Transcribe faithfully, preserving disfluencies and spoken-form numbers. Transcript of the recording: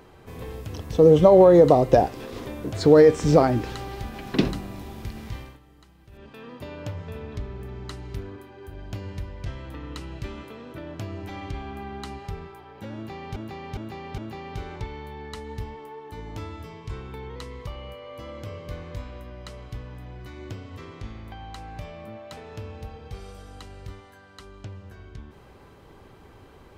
So there's no worry about that. It's the way it's designed.